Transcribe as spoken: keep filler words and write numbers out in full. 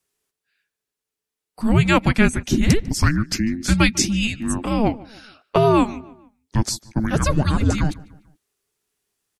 Growing up, like as a kid? Was that your teens? In my teens. Yeah. Oh, um, that's, I mean, that's a really deep...